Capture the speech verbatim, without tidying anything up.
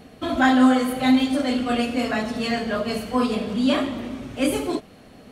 Los valores que han hecho del Colegio de Bachilleres lo que es hoy en día, ese futuro